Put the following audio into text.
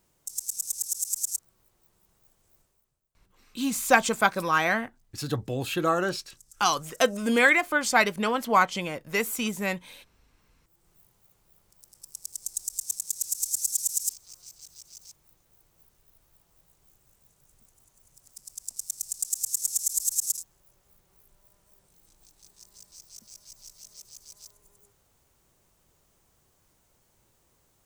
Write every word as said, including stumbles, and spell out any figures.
He's such a fucking liar. He's such a bullshit artist. Oh, the, the Married at First Sight, if no one's watching it, this season...